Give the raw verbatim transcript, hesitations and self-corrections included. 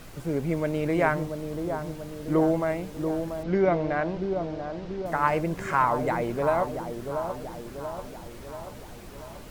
สื่อพิมพ์วันนี้หรือยังรู้ไหมรู้ไหมเรื่องนั้นเรื่องนั้นกลายเป็นข่าวใหญ่ไปแล้ว